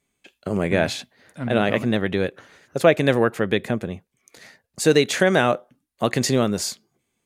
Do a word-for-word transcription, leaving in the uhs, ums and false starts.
Oh my gosh. I don't I can never do it. That's why I can never work for a big company. So they trim out, I'll continue on this